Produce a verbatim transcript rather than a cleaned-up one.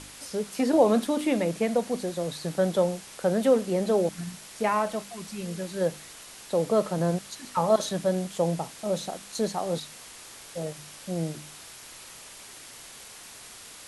十，其实我们出去每天都不止走十分钟，可能就连着我们家这附近，就是走个可能至少二十分钟吧，二十至少二十。对，嗯。